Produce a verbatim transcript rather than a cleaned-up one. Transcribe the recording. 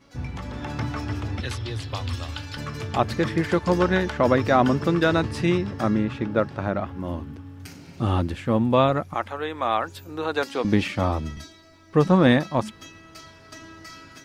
SBS Bangla. আজকের শীর্ষ খবরে সবাইকে আমন্ত্রণ জানাচ্ছি, আমি শিকদার তাহের আহমদ। আজ সোমবার আঠারোই মার্চ দু হাজার চব্বিশ সাল। প্রথমে